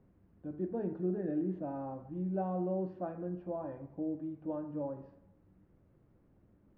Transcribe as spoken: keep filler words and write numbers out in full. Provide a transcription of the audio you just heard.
the people included in the list are Vilma Laus Simon Chua and Koh Bee Tuan Joyce